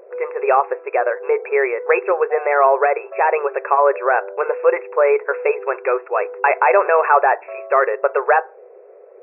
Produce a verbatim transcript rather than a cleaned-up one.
into the office together, mid-period. Rachel was in there already, chatting with a college rep. When the footage played, her face went ghost white. I, I don't know how that she started, but the rep